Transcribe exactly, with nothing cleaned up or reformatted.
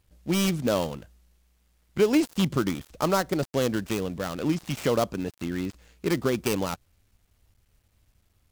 We've known. But at least he produced. I'm not going to slander Jaylen Brown. At least he showed up in this series. He had a great game last